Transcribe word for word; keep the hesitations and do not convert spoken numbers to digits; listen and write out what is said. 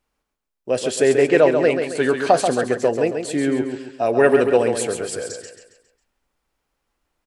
Let's just say they get a link, so your customer gets a link to uh, whatever the billing service is.